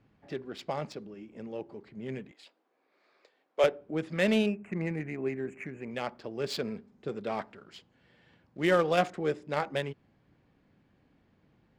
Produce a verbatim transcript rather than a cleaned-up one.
acted responsibly in local communities. But with many community leaders choosing not to listen to the doctors, we are left with not many